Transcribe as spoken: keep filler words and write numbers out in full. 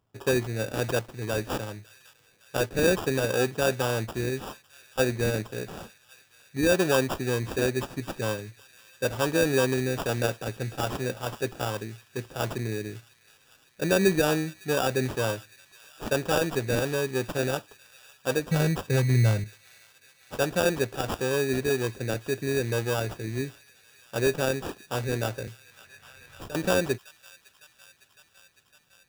Taking it, I got the lifetime. I personally urge our volunteers are against this. We are the ones who will ensure this keeps going, that hunger and loneliness are met by compassionate hospitality with continuity. And then the young will add themselves. Sometimes the learner will turn up, other times there will be none. Sometimes the pastoral leader will connect with you and mobilize for you, other times I'll hear nothing. Sometimes the